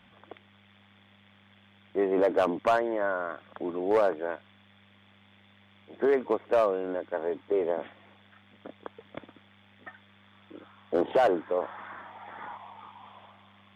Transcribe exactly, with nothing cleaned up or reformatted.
desde la campaña uruguaya. Estoy al costado de una carretera en Salto,